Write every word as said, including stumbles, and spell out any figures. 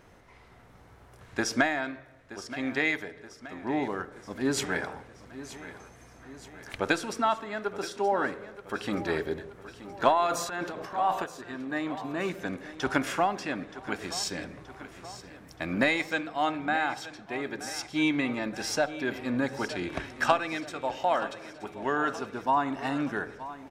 This man was King David, the ruler of Israel. But this was not the end of the story for King David. God sent a prophet to him named Nathan to confront him with his sin. And Nathan unmasked David's scheming and deceptive iniquity, cutting him to the heart with words of divine anger.